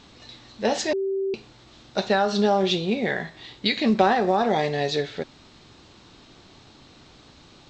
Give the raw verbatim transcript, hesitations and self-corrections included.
That's going to be a thousand dollars a year. You can buy a water ionizer for